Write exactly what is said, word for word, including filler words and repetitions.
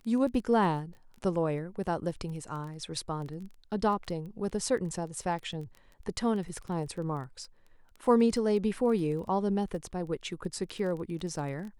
"You would be glad," the lawyer, without lifting his eyes, responded, adopting, with a certain satisfaction, the tone of his client's remarks, "for me to lay before you all the methods by which you could secure what you desire?